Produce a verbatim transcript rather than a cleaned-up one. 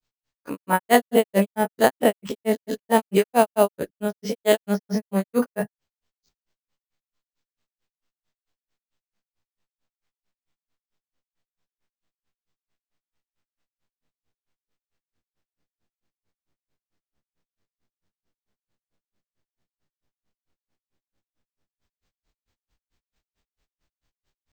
Tamal de la misma planta que es la mandioca, o no sé si ya no sé como yuca.